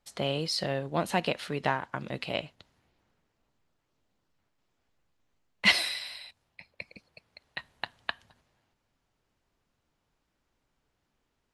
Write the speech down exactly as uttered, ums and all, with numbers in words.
day. So once I get through that, I'm okay.